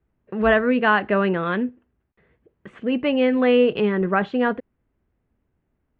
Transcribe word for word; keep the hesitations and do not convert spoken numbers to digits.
whatever we got going on. Sleeping in late and rushing out the